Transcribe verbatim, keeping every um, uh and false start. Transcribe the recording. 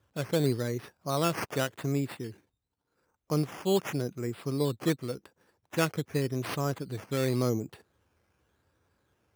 At any rate, I'll ask Jack to meet you. Unfortunately for Lord Giblet, Jack appeared in sight at this very moment.